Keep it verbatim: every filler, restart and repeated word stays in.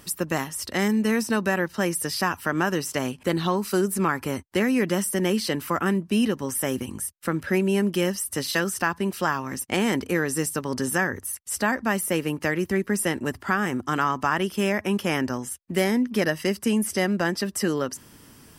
is the best, and there's no better place to shop for Mother's Day than Whole Foods Market. They're your destination for unbeatable savings, from premium gifts to show-stopping flowers and irresistible desserts. Start by saving thirty-three percent with Prime on all body care and candles. Then get a fifteen-stem bunch of tulips